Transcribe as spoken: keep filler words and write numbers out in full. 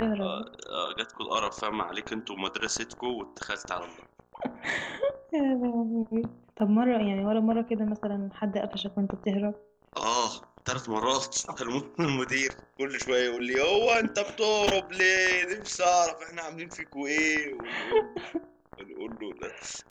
اه اهرب. آه، جاتكوا القرف، فاهم عليك انتوا ومدرستكوا، واتخذت على الله. يا لهوي. طب مرة يعني ولا مرة كده مثلا حد قفشك وانت بتهرب؟ اه، ثلاث مرات. الم- المدير كل شويه يقول لي: هو انت بتهرب ليه؟ نفسي اعرف احنا عاملين فيكوا ايه. ونقول ونقول له لا.